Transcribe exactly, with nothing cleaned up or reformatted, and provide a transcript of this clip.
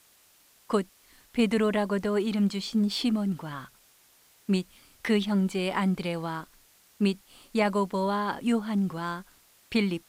곧 베드로라고도 이름 주신 시몬과 및 그 형제 안드레와 및 야고보와 요한과 빌립과